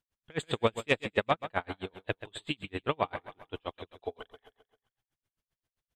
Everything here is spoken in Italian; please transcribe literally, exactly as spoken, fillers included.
Presso qualsiasi tabaccaio è possibile trovare tutto ciò che occorre.